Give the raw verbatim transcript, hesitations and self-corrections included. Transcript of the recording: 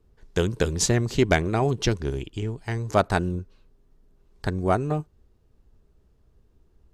Tưởng tượng xem khi bạn nấu cho người yêu ăn và thành thành quả nó